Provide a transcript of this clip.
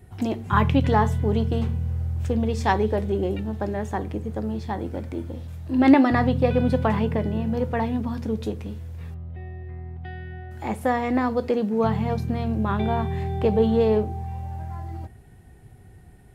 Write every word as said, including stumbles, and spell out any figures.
अपनी आठवीं क्लास पूरी की, फिर मेरी शादी कर दी गई। मैं पंद्रह साल की थी तब मेरी शादी कर दी गई। मैंने मना भी किया कि मुझे पढ़ाई करनी है, मेरी पढ़ाई में बहुत रुचि थी। ऐसा है ना, वो तेरी बुआ है, उसने मांगा कि भाई ये